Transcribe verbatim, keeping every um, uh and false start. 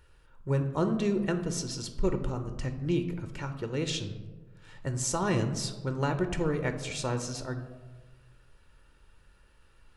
When undue emphasis is put upon the technique of calculation, and science when laboratory exercises are